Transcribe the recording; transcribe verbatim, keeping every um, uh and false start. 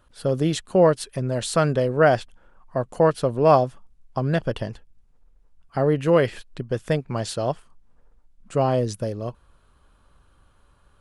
So these courts in their Sunday rest are courts of love, omnipotent. I rejoice to bethink myself, dry as they look,